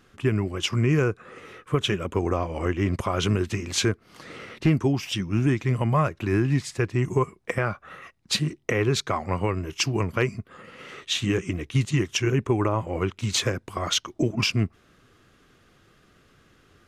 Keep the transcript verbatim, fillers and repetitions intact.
bliver nu returneret, fortæller Polar Oil i en pressemeddelelse. Det er en positiv udvikling og meget glædeligt, da det er til alles gavn at holde naturen ren, siger energidirektør i Polar Oil Gita Brask Olsen.